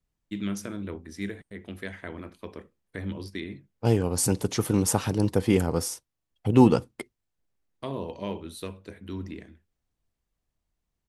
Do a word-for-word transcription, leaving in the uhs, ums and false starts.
اكيد مثلا لو جزيرة هيكون فيها حيوانات خطر، فاهم قصدي ايه؟ ايوه، بس انت تشوف المساحة اللي انت فيها بس، حدودك. اه اه بالظبط، حدودي يعني.